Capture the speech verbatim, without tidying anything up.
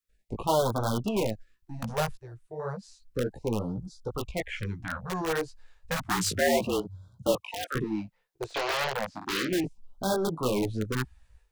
The call of an idea they had left their forests, their clearings, the protection of their rulers, their prosperity, their poverty, the surroundings of their youth, and the graves of their